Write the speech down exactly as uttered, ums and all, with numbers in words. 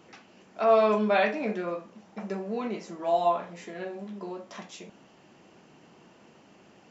um but I think if the if the wound is raw you shouldn't go touching